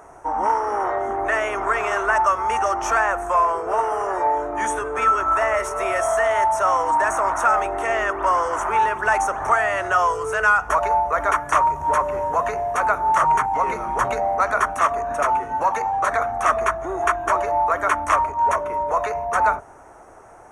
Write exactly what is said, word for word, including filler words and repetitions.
Whoa, name ringing like Amigo trap phone. Whoa, used to be with Vashti and Santos. That's on Tommy Campos. We live like Sopranos, and I walk it like I talk it, walk it, walk it like I talk it, walk it, walk it like I talk it, talk it, walk it like I talk it, walk it like I talk it, walk it, walk it like I.